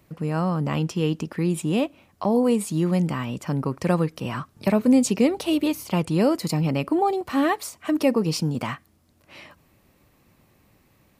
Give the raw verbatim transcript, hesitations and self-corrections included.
고요. ninety-eight degrees의 Always You and I 전곡 들어볼게요. 여러분은 지금 케이비에스 라디오 조정현의 Good Morning Pops 함께하고 계십니다.